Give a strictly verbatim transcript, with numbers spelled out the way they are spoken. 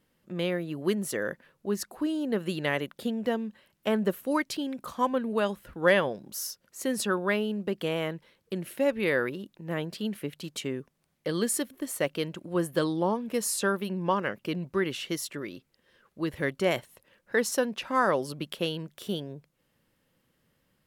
Mary Windsor was Queen of the United Kingdom and the fourteen Commonwealth realms since her reign began in February nineteen fifty-two. Elizabeth the Second was the longest-serving monarch in British history. With her death, her son Charles became king.